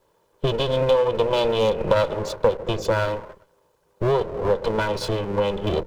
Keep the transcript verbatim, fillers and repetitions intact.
He didn't know the man yet, but Inspector Zhang would recognize him when he